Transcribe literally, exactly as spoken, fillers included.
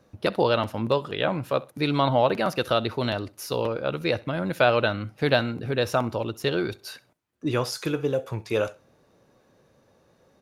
på redan från början. För att vill man ha det ganska traditionellt så ja, då vet man ju ungefär hur, den, hur, den, hur det samtalet ser ut. Jag skulle vilja punktera